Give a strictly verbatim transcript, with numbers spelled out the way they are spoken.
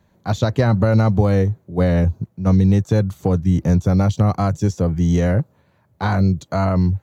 Ashake and Burna Boy were nominated for the International Artist of the Year. And um,